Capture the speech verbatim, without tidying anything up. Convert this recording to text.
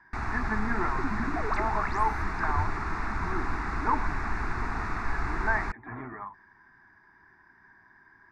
Into Neuros, Nova broke down through. Nope. Relay into Neuros.